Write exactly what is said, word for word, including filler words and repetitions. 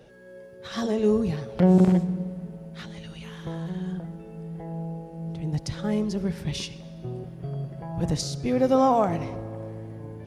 Hallelujah. Hallelujah. During the times of refreshing, where the Spirit of the Lord